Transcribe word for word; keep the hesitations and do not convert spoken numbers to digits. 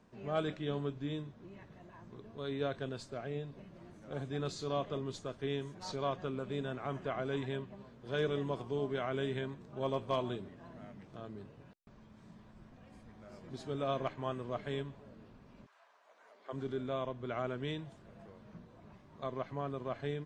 مالك يوم الدين وإياك نستعين اهدنا الصراط المستقيم صراط الذين أنعمت عليهم غير المغضوب عليهم ولا الضالين آمين. بسم الله الرحمن الرحيم. الحمد لله رب العالمين الرحمن الرحيم